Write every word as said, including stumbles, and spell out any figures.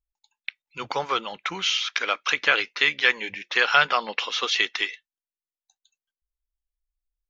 Nous convenons tous que la précarité gagne du terrain dans notre société.